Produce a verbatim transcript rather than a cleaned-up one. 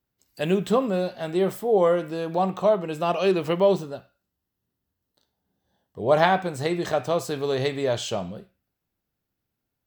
a new tumah, and therefore the one carbon is not oily for both of them. But what happens? Hevi chatosei v'lo hevi hashamai.